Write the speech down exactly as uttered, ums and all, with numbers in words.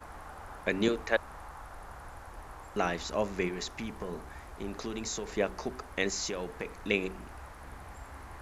A New Testament lives of various people, including Sophia Cooke and Seow Peck Leng.